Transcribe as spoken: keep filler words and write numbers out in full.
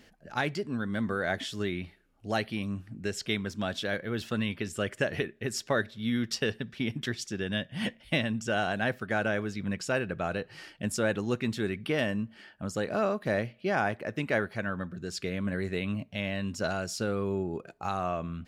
I didn't remember actually liking this game as much. I, it was funny because like that it, it sparked you to be interested in it, and uh, and I forgot I was even excited about it, and so I had to look into it again. I was like, oh, okay, yeah, I, I think I kind of remember this game and everything, and uh, so um,